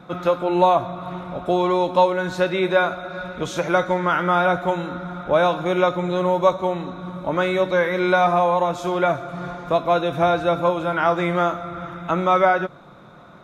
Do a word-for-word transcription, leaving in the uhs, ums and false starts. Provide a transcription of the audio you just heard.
اتقوا الله وقولوا قولا سديدا يصلح لكم أعمالكم ويغفر لكم ذنوبكم ومن يطع الله ورسوله فقد فاز فوزا عظيما. أما بعد،